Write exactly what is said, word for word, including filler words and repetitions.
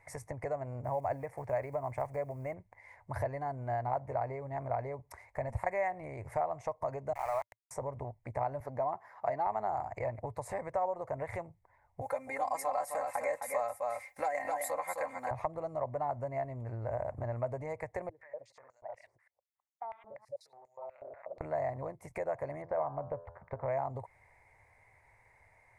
سيستم كده من هو مألفه تقريبا، انا مش عارف جايبه منين، ومخلينا نعدل عليه ونعمل عليه. كانت حاجه يعني فعلا شاقه جدا على واحد لسه برضه بيتعلم في الجامعه. اي نعم انا يعني، والتصحيح بتاعه برضه كان رخم وكان بينقص على اسفل الحاجات. ف... ف... لا يعني بصراحه كان الحمد لله ان ربنا عداني يعني من من الماده دي. هي كانت الترم اللي فات لا يعني. وانت كده كلميني طبعا عن ماده بتكرهيها عندكم.